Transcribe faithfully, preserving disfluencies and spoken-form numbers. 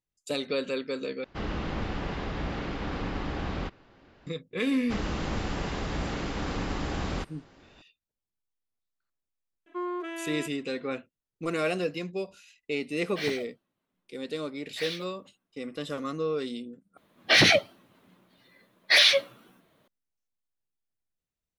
Tal cual, tal cual, tal cual. Sí, sí, tal cual. Bueno, hablando del tiempo, eh, te dejo que, que me tengo que ir yendo, que me están llamando y